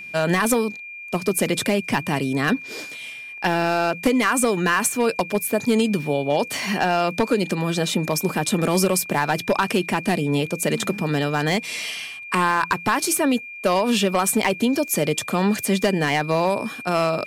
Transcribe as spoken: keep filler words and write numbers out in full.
Názov tohto cé déčka je Katarína. Uh, ten názov má svoj opodstatnený dôvod. Uh, pokojne to môže našim poslucháčom rozrozprávať, po akej Kataríne je to cé déčko pomenované. A, a páči sa mi to, že vlastne aj týmto cé déčkom chceš dať najavo, uh,